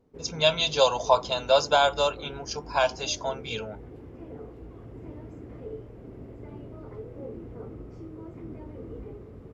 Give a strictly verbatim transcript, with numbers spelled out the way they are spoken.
بهت میگم یه جارو خاک انداز بردار، این موشو پرتش کن بیرون.